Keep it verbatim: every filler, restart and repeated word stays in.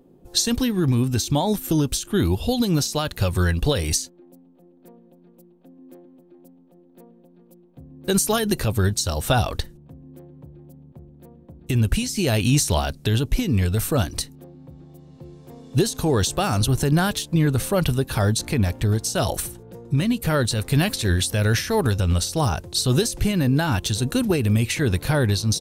Simply remove the small Phillips screw holding the slot cover in place. Then slide the cover itself out. In the P C I E slot, there's a pin near the front. This corresponds with a notch near the front of the card's connector itself. Many cards have connectors that are shorter than the slot, so this pin and notch is a good way to make sure the card is installed.